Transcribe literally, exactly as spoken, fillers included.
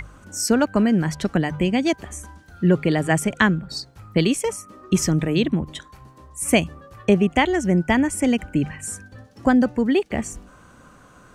Solo comen más chocolate y galletas, lo que las hace ambos felices y sonreír mucho. C. Evitar las ventanas selectivas. Cuando publicas,